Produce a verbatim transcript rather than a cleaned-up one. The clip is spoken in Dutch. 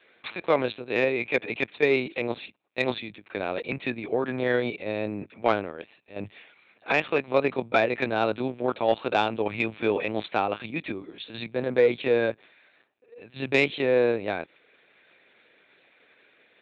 erachter kwam is dat uh, ik, heb, ik heb twee Engels, Engelse YouTube-kanalen. Into the Ordinary en Why on Earth. En eigenlijk wat ik op beide kanalen doe, wordt al gedaan door heel veel Engelstalige YouTubers. Dus ik ben een beetje... Het is een beetje... ja.